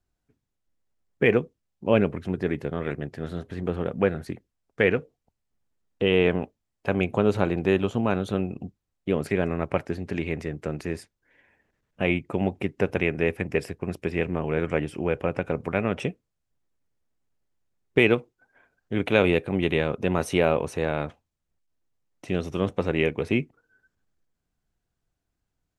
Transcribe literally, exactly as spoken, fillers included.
Pero, bueno, porque es un meteorito, no, realmente no es una especie invasora. Bueno, sí, pero em, también cuando salen de los humanos son, digamos que ganan una parte de su inteligencia, entonces ahí como que tratarían de defenderse con una especie de armadura de los rayos U V para atacar por la noche, pero yo creo que la vida cambiaría demasiado, o sea, si nosotros nos pasaría algo así,